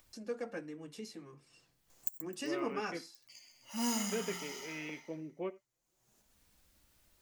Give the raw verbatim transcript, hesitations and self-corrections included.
Siento que aprendí muchísimo. Muchísimo bueno, más. Es que, fíjate que eh, con